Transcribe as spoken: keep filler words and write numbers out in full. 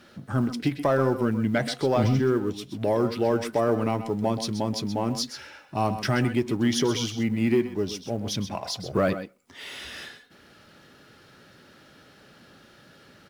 Hermit's Peak fire over in New Mexico last mm-hmm. year. It was large, large fire, went on for months and months and months. Um, trying to get the resources we needed was almost impossible. Right.